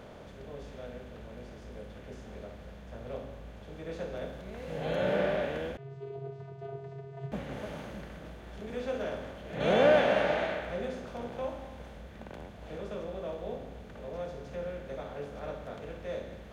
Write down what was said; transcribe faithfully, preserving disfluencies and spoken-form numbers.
즐거운 시간을 보낼 수 있으면 좋겠습니다. 자, 그럼 준비되셨나요? 네. 준비되셨나요? 네. 베니스 카운터? 변호사 로고 나오고 너무나 정체를 내가 알, 알았다. 이럴 때